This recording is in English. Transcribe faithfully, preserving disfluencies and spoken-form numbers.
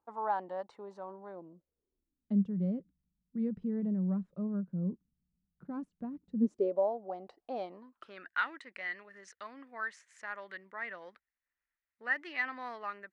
the veranda to his own room. Entered it, reappeared in a rough overcoat, crossed back to the stable, went in, came out again with his own horse saddled and bridled, led the animal along the